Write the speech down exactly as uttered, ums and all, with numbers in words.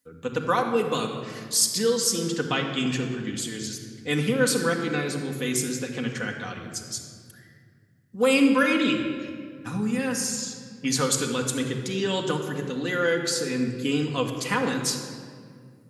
But the Broadway bug still seems to bite game show producers, and here are some recognizable faces that can attract audiences. Wayne Brady. Oh, yes. He's hosted Let's Make a Deal, Don't Forget the Lyrics, and Game of Talent.